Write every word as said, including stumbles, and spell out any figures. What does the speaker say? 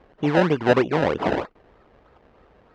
He wondered what it was.